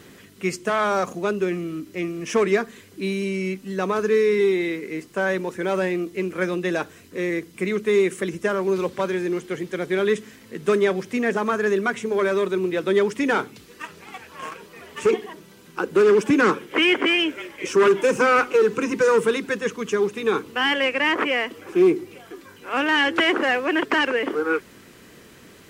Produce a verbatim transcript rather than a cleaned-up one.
que está jugando en, en Soria, y la madre está emocionada en, en Redondela. Eh, quería usted felicitar a alguno de los padres de nuestros internacionales. Doña Agustina es la madre del máximo goleador del Mundial. Doña Agustina. Sí. Doña Agustina. Sí, sí. Su Alteza, el príncipe don Felipe, te escucha, Agustina. Vale, gracias. Sí. Hola, Alteza, buenas tardes. Buenas.